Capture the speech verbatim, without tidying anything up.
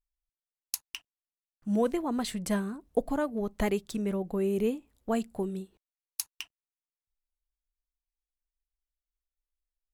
Mũthĩ wa Mashujaa ũkoragwo tarĩki mĩrongo ĩrĩ wa ikũmi.